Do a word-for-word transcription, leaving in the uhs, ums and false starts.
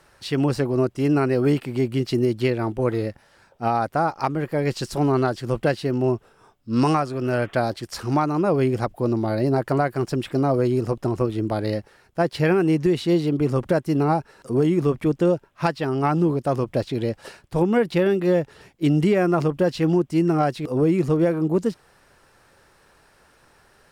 시모세 고노 딘나네 웨이크게 긴치네 제랑보레 아다 아메리카게 치촌나나 치롭다시 뭐 망아즈고나타 치 참마나나 웨이크 합고노 말이 나칸라칸 쯤치크나 웨이크 롭당 소진 바레 다 체랑 니드 시진비 롭다티나 웨이크 롭초토 하장아누가 다 롭다시레 도머 체랑게 인디아나 롭다치무 딘나가 치 웨이크 롭야간 고도